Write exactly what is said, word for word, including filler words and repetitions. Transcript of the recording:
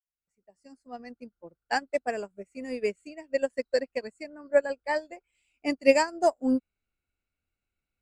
Capacitación sumamente importante para los vecinos y vecinas de los sectores que recién nombró el alcalde, entregando un